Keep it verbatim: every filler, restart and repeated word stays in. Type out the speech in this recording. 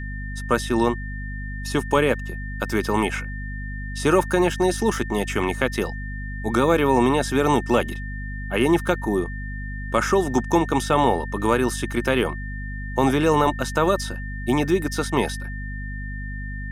— спросил он. «Все в порядке», — ответил Миша. Серов, конечно, и слушать ни о чем не хотел. Уговаривал меня свернуть лагерь. А я ни в какую. Пошел в губком комсомола, поговорил с секретарем. Он велел нам оставаться и не двигаться с места.